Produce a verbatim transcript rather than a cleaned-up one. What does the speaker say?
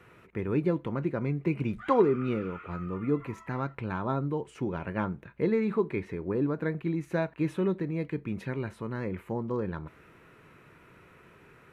pero ella automáticamente gritó de miedo cuando vio que estaba clavando su garganta. Él le dijo que se vuelva a tranquilizar, que solo tenía que pinchar la zona del fondo de la mano.